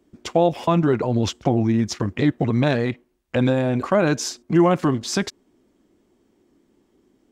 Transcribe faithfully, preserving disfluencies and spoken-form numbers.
twelve hundred almost total leads from April to May. And then credits, we went from six